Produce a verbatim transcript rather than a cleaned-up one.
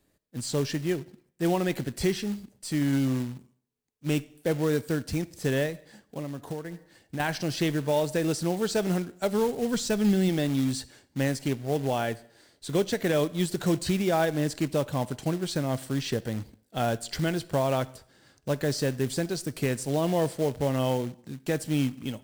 and so should you. They want to make a petition to make February the thirteenth today, when I'm recording, National Shave Your Balls Day. Listen, over seven hundred, over, over seven million men use Manscaped worldwide. So go check it out. Use the code T D I at manscaped dot com for twenty percent off free shipping. Uh, it's a tremendous product. Like I said, they've sent us the kits. The Lawnmower four point oh gets me, you know,